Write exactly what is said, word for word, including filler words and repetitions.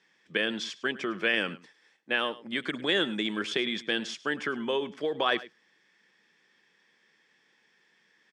Benz Sprinter van. Now, you could win the Mercedes-Benz Sprinter Mode four by